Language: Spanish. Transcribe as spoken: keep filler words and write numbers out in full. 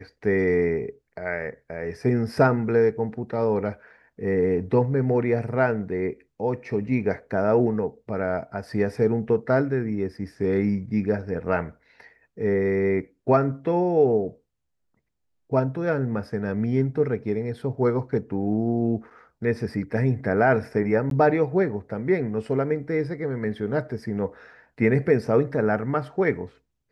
este, a, a ese ensamble de computadoras eh, dos memorias RAM de ocho gigas cada uno para así hacer un total de dieciséis gigas de RAM. Eh, ¿cuánto, cuánto de almacenamiento requieren esos juegos que tú necesitas instalar? ¿Serían varios juegos también? No solamente ese que me mencionaste, sino tienes pensado instalar más juegos.